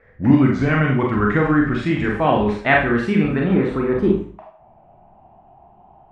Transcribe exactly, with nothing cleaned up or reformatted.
We'll examine what the recovery procedure follows after receiving veneers for your teeth.